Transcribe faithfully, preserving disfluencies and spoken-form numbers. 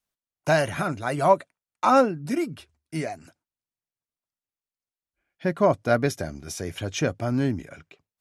Där handlar jag aldrig igen. Hekata bestämde sig för att köpa ny mjölk.